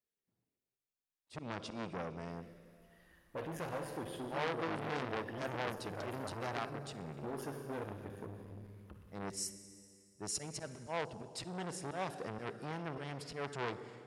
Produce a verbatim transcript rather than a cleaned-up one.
Too much ego, man. Bei dieser Hausdurchsuchung everyone to get into that opportunity. And it's the Saints have the ball with two minutes left, and they're in the Rams' territory.